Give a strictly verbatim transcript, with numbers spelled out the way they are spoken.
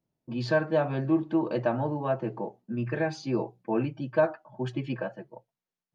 Gizartea beldurtu eta modu bateko migrazio politikak justifikatzeko.